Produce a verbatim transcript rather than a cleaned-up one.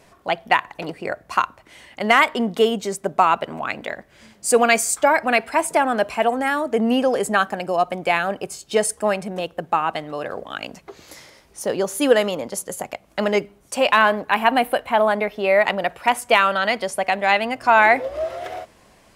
like that, and you hear it pop. And that engages the bobbin winder. So when I start, when I press down on the pedal now, the needle is not going to go up and down. It's just going to make the bobbin motor wind. So you'll see what I mean in just a second. I'm going to take on, I have my foot pedal under here. I'm going to press down on it just like I'm driving a car.